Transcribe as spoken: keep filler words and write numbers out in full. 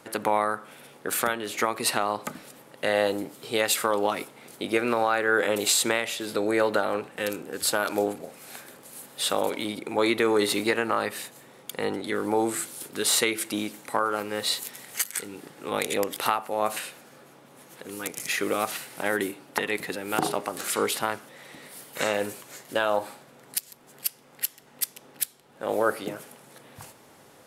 At the bar, your friend is drunk as hell, and he asks for a light. You give him the lighter, and he smashes the wheel down, and it's not movable. So you, what you do is you get a knife, and you remove the safety part on this, and like it'll pop off and like shoot off. I already did it because I messed up on the first time, and now it'll work again.